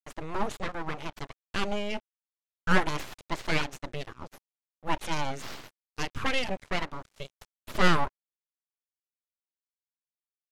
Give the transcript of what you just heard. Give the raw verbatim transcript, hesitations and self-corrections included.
has the most number one hits of any artist besides the Beatles, which is a pretty incredible feat. So,